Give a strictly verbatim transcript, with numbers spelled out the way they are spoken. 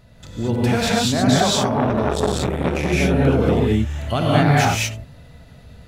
Will test NASA Armagos' communication ability unmatched.